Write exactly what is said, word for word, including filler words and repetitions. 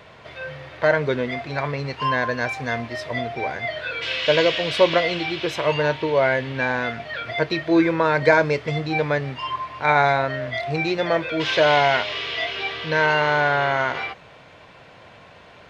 Parang gano'n, yung pinakamainit na naranasan namin dito sa Cabanatuan. Talaga pong sobrang init dito sa Cabanatuan na pati po yung mga gamit na hindi naman um, hindi naman po siya na